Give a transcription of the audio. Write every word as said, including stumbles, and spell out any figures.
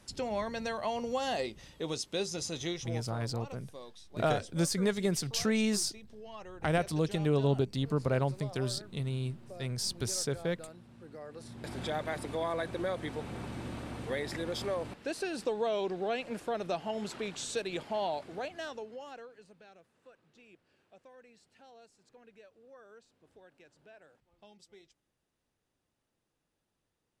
storm in their own way. It was business as usual. His eyes opened. Uh, the significance of trees, I'd have to look into a little bit deeper, but I don't think there's anything specific. The job has to go out like the mail people. Rain, sleet, or snow. This is the road right in front of the Holmes Beach City Hall. Right now, the water is about a foot deep. Authorities tell us it's going to get worse before it gets better. Holmes Beach